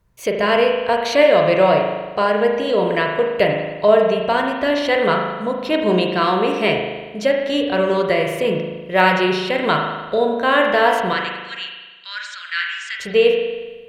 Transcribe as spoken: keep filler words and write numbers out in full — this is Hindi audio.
सितारे अक्षय ओबेरॉय, पार्वती ओमनाकुट्टन और दीपानिता शर्मा मुख्य भूमिकाओं में हैं, जबकि अरुणोदय सिंह, राजेश शर्मा, ओमकार दास मानिकपुरी और सोनाली सचदेव